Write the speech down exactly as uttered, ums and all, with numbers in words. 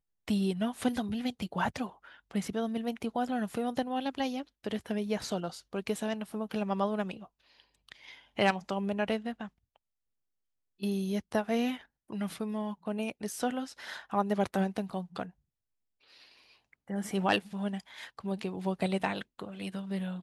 No, fue el dos mil veinticuatro. Principio de dos mil veinticuatro nos fuimos de nuevo a la playa, pero esta vez ya solos, porque esa vez nos fuimos con la mamá de un amigo. Éramos todos menores de edad. Y esta vez nos fuimos con él solos a un departamento en Concón. Entonces igual fue una, como que hubo caleta de alcohol y todo, pero